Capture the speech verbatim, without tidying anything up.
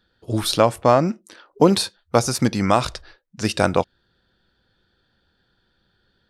Berufslaufbahn und was es mit ihm macht, sich dann doch